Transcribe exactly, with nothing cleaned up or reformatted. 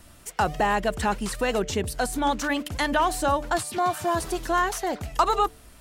A bag of Takis Fuego chips, a small drink, and also a small Frosty Classic. Up, up, up.